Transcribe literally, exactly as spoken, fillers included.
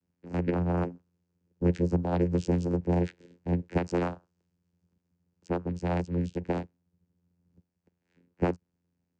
Abraham, which was the body of the sons of the flesh, and Ketzah. Circumcised means to cut. Cut.